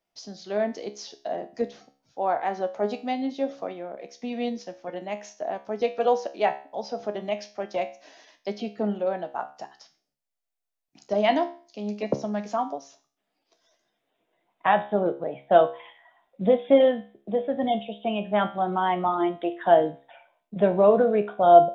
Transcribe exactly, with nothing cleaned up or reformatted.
lessons learned. It's uh, good for as a project manager for your experience and for the next uh, project, but also, yeah, also for the next project that you can learn about that. Diana, can you give some examples? Absolutely. So this is this is an interesting example in my mind because the Rotary Club